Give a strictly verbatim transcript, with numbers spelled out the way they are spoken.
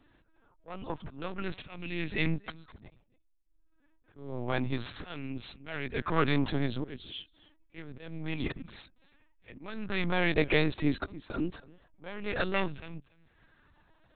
one of the noblest families in Tuscany, who, when his sons married according to his wish, gave them millions, and when they married against his consent, merely allowed them